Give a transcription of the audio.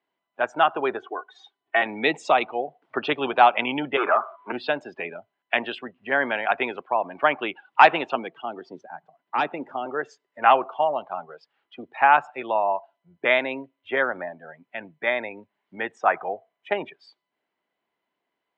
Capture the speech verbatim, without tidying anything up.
That's not the way this works. And mid-cycle, particularly without any new data, new census data, and just gerrymandering, I think is a problem. And frankly, I think it's something that Congress needs to act on. I think Congress, and I would call on Congress, to pass a law banning gerrymandering and banning mid-cycle changes.